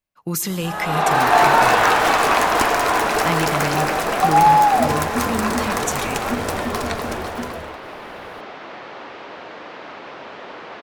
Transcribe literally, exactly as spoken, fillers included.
오슬레이크에 들어갔다. 알리바는 노랗고 흐린 팔찌를